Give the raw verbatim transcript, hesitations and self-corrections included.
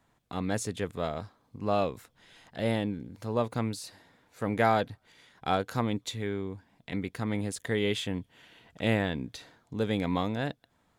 a message of uh, love. And the love comes from God uh, coming to and becoming his creation and living among it.